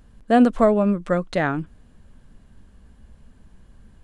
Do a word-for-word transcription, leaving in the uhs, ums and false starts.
Then the poor woman broke down.